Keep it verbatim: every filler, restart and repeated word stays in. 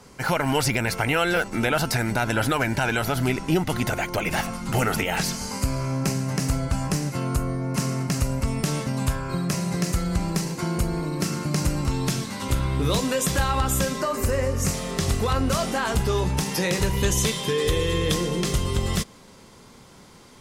Mejor música en español de los ochenta, de los noventa, de los dos mil y un poquito de actualidad. Buenos días. ¿Dónde estabas entonces cuando tanto te necesité?